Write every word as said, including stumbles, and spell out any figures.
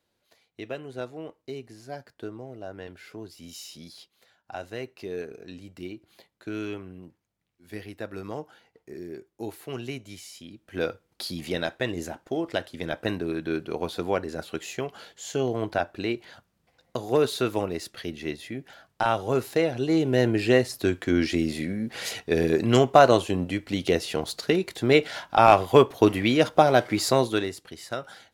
Eh ben, nous avons exactement la même chose ici, avec, heu, l'idée que, mmh, véritablement, heu, au fond, les disciples qui viennent à peine les apôtres, là, qui viennent à peine de de de recevoir des instructions, seront appelés, recevant l'Esprit de Jésus, à refaire les mêmes gestes que Jésus, heu, non pas dans une duplication stricte, mais à reproduire par la puissance de l'Esprit Saint